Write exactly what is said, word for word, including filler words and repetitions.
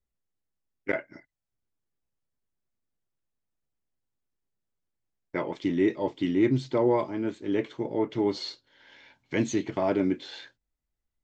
Ja, ja, auf die, Le auf die Lebensdauer eines Elektroautos, wenn es sich gerade mit